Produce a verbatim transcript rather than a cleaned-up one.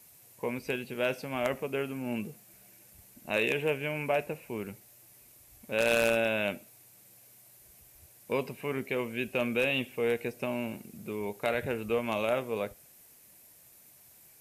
como se ele tivesse o maior poder do mundo. Aí eu já vi um baita furo. É... Outro furo que eu vi também foi a questão do cara que ajudou a Malévola,